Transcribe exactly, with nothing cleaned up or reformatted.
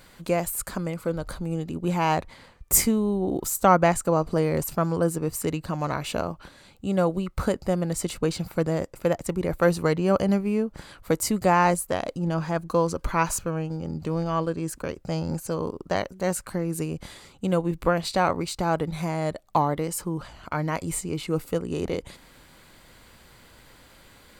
guests coming from the community. We had two star basketball players from Elizabeth City come on our show. You know, we put them in a situation for that for that to be their first radio interview for two guys that, you know, have goals of prospering and doing all of these great things. So that that's crazy. You know, we've branched out, reached out and had artists who are not E C S U affiliated